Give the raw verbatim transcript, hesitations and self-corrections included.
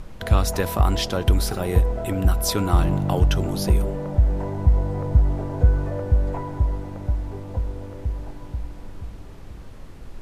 Podcast der Veranstaltungsreihe im Nationalen Automuseum.